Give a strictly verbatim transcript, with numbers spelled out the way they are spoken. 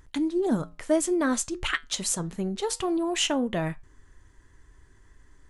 And look, there's a nasty patch of something just on your shoulder.